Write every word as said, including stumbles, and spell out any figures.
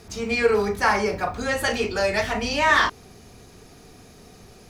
ที่นี่รู้ใจอย่างกับเพื่อนสนิทเลยนะคะเนี่ย